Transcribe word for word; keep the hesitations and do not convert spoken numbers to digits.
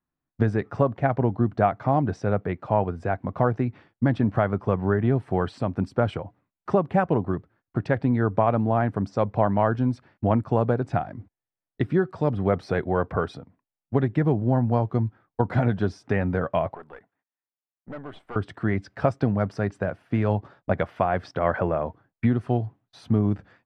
Visit club capital group dot com to set up a call with Zach McCarthy. Mention Private Club Radio for something special. Club Capital Group, protecting your bottom line from subpar margins, one club at a time. If your club's website were a person, would it give a warm welcome or kind of just stand there awkwardly? Members First creates custom websites that feel like a five-star hello. Beautiful, smooth,